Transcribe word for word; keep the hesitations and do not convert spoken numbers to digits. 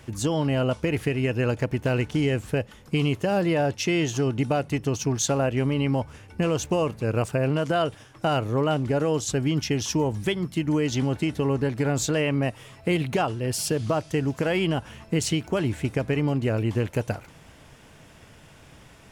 Zone alla periferia della capitale Kiev. In Italia acceso dibattito sul salario minimo. Nello sport Rafael Nadal a Roland Garros vince il suo ventiduesimo titolo del Grand Slam e il Galles batte l'Ucraina e si qualifica per i mondiali del Qatar.